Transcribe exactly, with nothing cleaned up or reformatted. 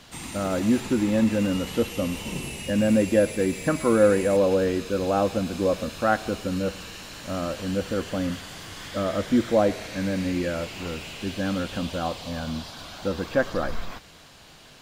uh, used to the engine and the system, and then they get a temporary L O A that allows them to go up and practice in this uh, in this airplane uh, a few flights, and then the, uh, the examiner comes out and does a check ride.